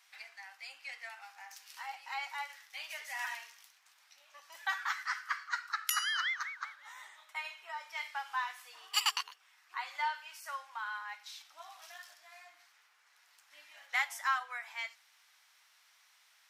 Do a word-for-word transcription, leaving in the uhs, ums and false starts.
Get now. Thank you, Doc. I, I, I, thank you, Doc. Thank you, Ajan Papasi. I love you so much. That's our head.